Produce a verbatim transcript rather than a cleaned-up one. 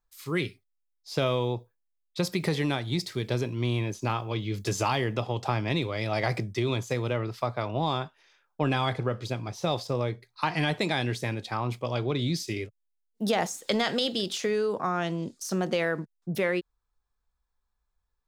free. So just because you're not used to it doesn't mean it's not what you've desired the whole time anyway. Like I could do and say whatever the fuck I want, or now I could represent myself. So like, I, and I think I understand the challenge, but like, what do you see? Yes. And that may be true on some of their very